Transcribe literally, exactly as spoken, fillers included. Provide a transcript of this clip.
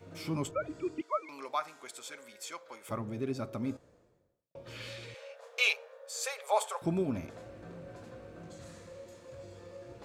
sono stati tutti inglobati in questo servizio, poi vi farò vedere esattamente. E se il vostro comune